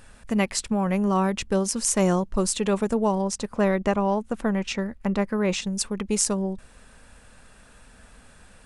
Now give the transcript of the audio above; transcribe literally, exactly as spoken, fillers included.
The next morning large bills of sale posted over the walls declared that all the furniture and decorations were to be sold.